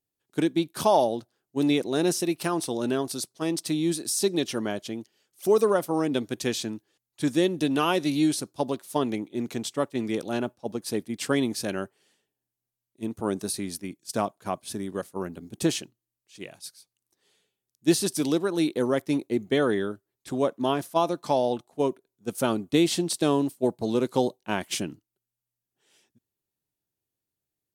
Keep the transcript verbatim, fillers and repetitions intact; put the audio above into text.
Could it be called when the Atlanta City Council announces plans to use signature matching for the referendum petition to then deny the use of public funding in constructing the Atlanta Public Safety Training Center, in parentheses, the Stop Cop City referendum petition, she asks. This is deliberately erecting a barrier to what my father called, quote, the foundation stone for political action.